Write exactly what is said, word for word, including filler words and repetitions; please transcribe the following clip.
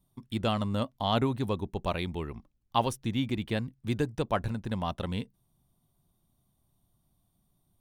ഇതാണെന്ന് ആരോഗ്യവകുപ്പ് പറയുമ്പോഴും അവ സ്ഥിരീകരിക്കാൻ വിദഗ്ധ പഠനത്തിന് മാത്രമേ